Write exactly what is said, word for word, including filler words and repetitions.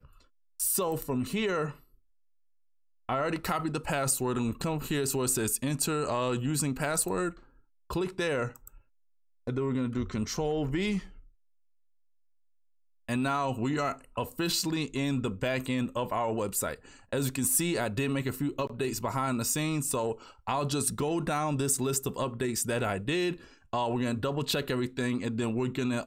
So from here, I already copied the password, and we come here so it says enter uh, using password. Click there, and then we're gonna do Control V. And now we are officially in the back end of our website. As you can see, I did make a few updates behind the scenes. So I'll just go down this list of updates that I did. Uh, we're gonna double check everything, and then we're gonna